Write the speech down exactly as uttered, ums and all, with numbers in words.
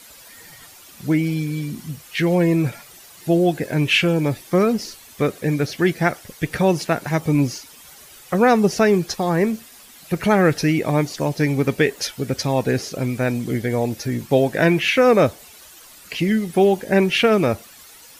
We join Vorg and Sherna first, but in this recap, because that happens around the same time, for clarity, I'm starting with a bit with the TARDIS and then moving on to Vorg and Sherna. Cue Vorg and Sherna.